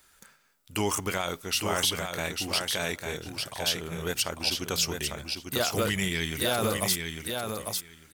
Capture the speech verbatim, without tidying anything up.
door gebruikers, waar ze naar kijken, hoe ze kijken, hoe ze als ze een website bezoeken, dat soort dingen. Dat combineren jullie. Ja, combineren jullie. Ja, als